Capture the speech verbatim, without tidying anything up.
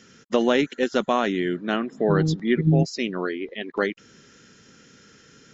The lake is a bayou known for its beautiful scenery and great